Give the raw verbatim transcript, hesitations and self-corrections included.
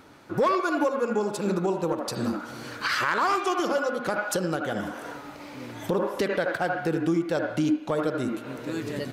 বলবেন বলবেন বলছেন কিন্তু বলতে পারছেন না। হালাল যদি হয় নবী খাচ্ছেন না কেন? প্রত্যেকটা খাদ্যের দুইটা দিক, কয়টা দিক?